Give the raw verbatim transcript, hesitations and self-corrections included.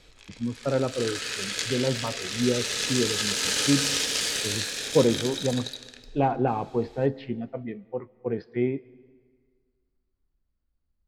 Insumos para la producción de las baterías y de los microchips. Entonces, por eso, digamos, la, la apuesta de China también por, por este